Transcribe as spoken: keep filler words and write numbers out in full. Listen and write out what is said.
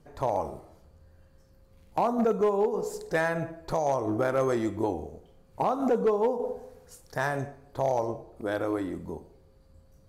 tall. On the go, stand tall wherever you go. On the go, stand tall wherever you go.